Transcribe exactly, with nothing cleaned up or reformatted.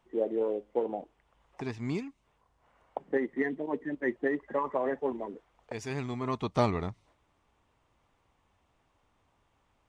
diarios formales. ¿tres mil? seiscientos ochenta y seis trabajadores formales. Ese es el número total, ¿verdad?